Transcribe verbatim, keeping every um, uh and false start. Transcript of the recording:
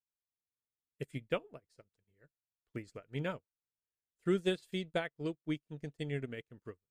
If you don't like something here, please let me know. Through this feedback loop, we can continue to make improvements.